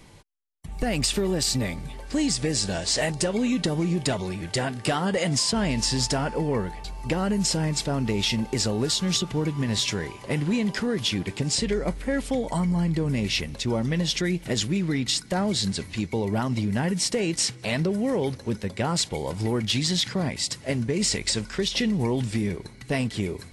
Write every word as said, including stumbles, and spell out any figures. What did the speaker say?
Thanks for listening. Please visit us at w w w dot god and sciences dot org. God and Science Foundation is a listener-supported ministry, and we encourage you to consider a prayerful online donation to our ministry as we reach thousands of people around the United States and the world with the gospel of Lord Jesus Christ and basics of Christian worldview. Thank you.